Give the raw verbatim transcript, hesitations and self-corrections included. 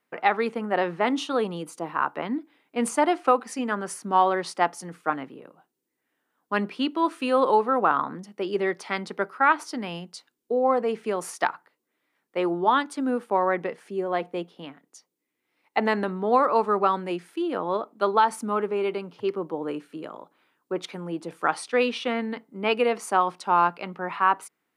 everything that eventually needs to happen instead of focusing on the smaller steps in front of you. When people feel overwhelmed, they either tend to procrastinate or they feel stuck. They want to move forward but feel like they can't. And then the more overwhelmed they feel, the less motivated and capable they feel, which can lead to frustration, negative self-talk, and perhaps